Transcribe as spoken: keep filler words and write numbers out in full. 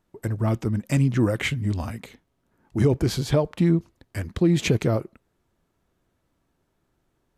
and route them in any direction you like. We hope this has helped you, and please check out